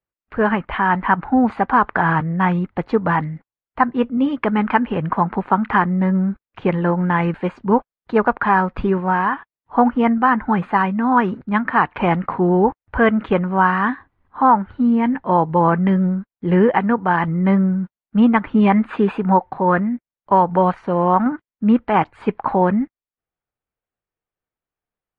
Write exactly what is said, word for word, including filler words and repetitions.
เพื่อให้ทานทำรู้สภาพการในปัจจุบันทำอิฐนี้ก็แม่นคำเห็นของผู้ฟังท่านหนึ่งเขียนลงใน Facebook เกี่ยวกับข่าวที่ว่าโรงเรียนบ้านห้วยทรายน้อยยังขาดแคลนครูเพิ่นเขียนว่าห้องเรียนอบหนึ่งหรืออนุบาลหนึ่งมีนักเรียนสี่สิบหกคนอบสองมีแปดสิบคน